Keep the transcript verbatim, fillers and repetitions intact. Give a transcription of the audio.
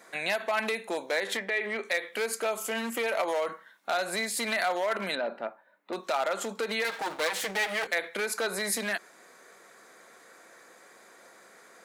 अनन्या पांडे को best debut actress का film fair award जी सिने award मिला था, तो तारा सुतारिया को बेस्ट डेब्यू एक्ट्रेस का जी सिने